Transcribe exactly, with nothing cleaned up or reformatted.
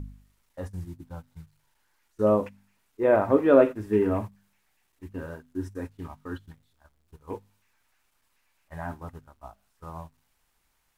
S and Z Productions. So yeah, I hope you like this video, because this is actually my first mix I ever put out, and I love it a lot. So